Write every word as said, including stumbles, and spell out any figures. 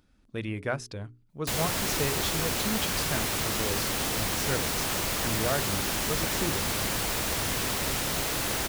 Lady Augusta was wont to say that she had too much expense for the boys and the servants, and the argument was a true one.